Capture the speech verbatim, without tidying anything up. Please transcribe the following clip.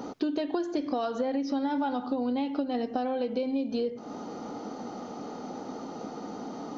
Tutte queste cose risuonavano come un'eco nelle parole degne di